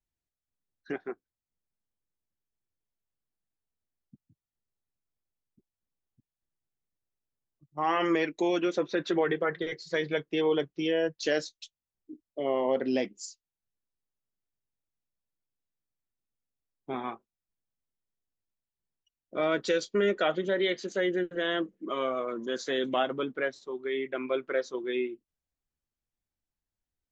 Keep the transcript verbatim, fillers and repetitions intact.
हाँ, मेरे को जो सबसे अच्छी बॉडी पार्ट की एक्सरसाइज लगती है वो लगती है चेस्ट और लेग्स। हाँ। चेस्ट में काफी सारी एक्सरसाइजेज हैं, अ, जैसे बारबल प्रेस हो गई, डंबल प्रेस हो गई।